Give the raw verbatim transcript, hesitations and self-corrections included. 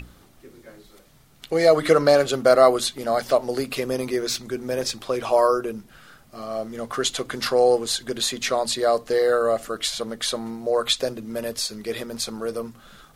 give the guys a... Well, yeah, we could have managed them better. I was, you know, I thought Malik came in and gave us some good minutes and played hard, and um, you know, Chris took control. It was good to see Chauncey out there uh, for some some more extended minutes and get him in some rhythm.